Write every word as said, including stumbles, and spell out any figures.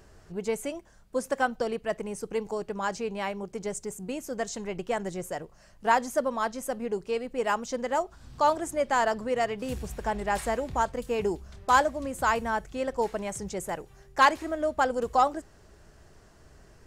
విజయ్ సింగ్ పుస్తకం తొలి ప్రతిని సుప్రీంకోర్టు మాజీ న్యాయమూర్తి జస్టిస్ బి సుదర్శన్ రెడ్డికి అందజేశారు. రాజ్యసభ మాజీ సభ్యుడు కేవీపీ రామచంద్రరావు, కాంగ్రెస్ నేత రఘువీరారెడ్డి ఈ పుస్తకాన్ని రాశారు. పాత్రికేయుడు పాలగుమి సాయినాథ్ కీలక ఉపన్యాసం చేశారు. కార్యక్రమంలో పలువురు కాంగ్రెస్